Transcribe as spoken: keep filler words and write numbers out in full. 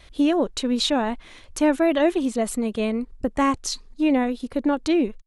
He ought, to be sure, to have read over his lesson again, but that, you know, he could not do.